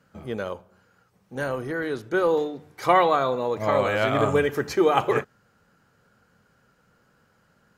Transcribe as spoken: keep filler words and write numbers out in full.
You know, now here is Bill Carlisle and all the Carlisles. Oh, yeah. And you've been waiting for two hours.